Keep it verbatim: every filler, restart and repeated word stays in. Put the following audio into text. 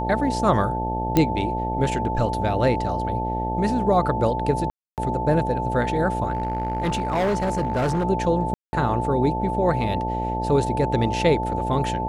Every summer, Digby, Mister DePelt's valet, tells me, Missus Rockerbilt gives a for the benefit of the Fresh Air Fund, and she always has a dozen of the children from town for a week beforehand so as to get them in shape for the function.